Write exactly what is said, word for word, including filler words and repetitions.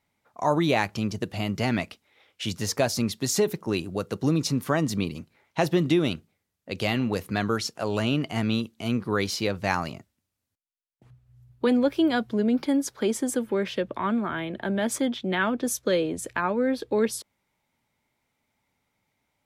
are reacting to the pandemic. She's discussing specifically what the Bloomington Friends meeting has been doing, again with members Elaine Emmy and Gracia Valiant. When looking up Bloomington's places of worship online, a message now displays hours or